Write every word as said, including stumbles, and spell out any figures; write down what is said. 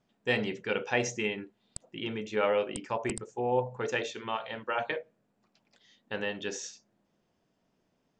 Then you've got to paste in the image U R L that you copied before, quotation mark and bracket, and then just